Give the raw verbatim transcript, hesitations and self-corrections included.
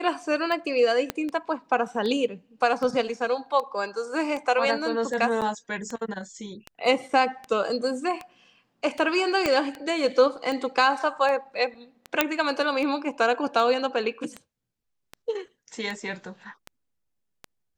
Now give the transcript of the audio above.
hacer una actividad distinta pues para salir, para socializar un poco. Entonces estar para viendo en tu conocer casa. Nuevas personas, sí. Exacto. Entonces estar viendo videos de YouTube en tu casa pues es prácticamente lo mismo que estar acostado viendo películas. Sí, es cierto.